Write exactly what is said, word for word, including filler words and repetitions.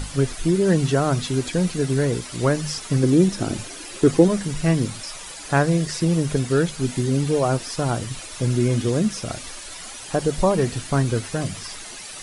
With Peter and John she returned to the grave, whence, in the meantime, her former companions, having seen and conversed with the angel outside and the angel inside, had departed to find their friends.